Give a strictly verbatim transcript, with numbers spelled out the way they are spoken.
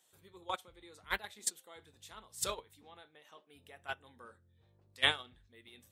The people who watch my videos aren't actually subscribed to the channel. So if you want to help me get that number down, maybe into